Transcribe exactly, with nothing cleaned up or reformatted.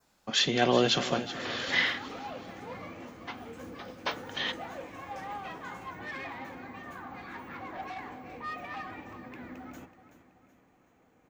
O sí, algo de eso fue.